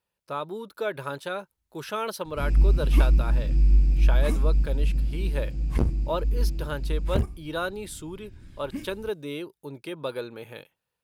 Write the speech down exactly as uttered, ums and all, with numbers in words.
ताबूत का ढांचा कुषाण सम्राट को दर्शाता है, शायद वह कनिष्क ही है, और इस ढांचे पर ईरानी सूर्य और चंद्र देव उनके बगल में हैं।